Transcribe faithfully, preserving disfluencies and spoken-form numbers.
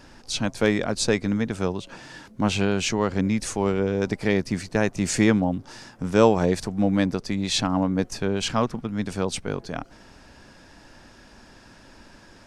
Het zijn twee uitstekende middenvelders, maar ze zorgen niet voor uh, de creativiteit die Veerman wel heeft op het moment dat hij samen met uh, Schouten op het middenveld speelt. Ja.